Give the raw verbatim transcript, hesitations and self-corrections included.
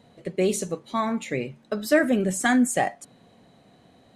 at the base of a palm tree, observing the sunset.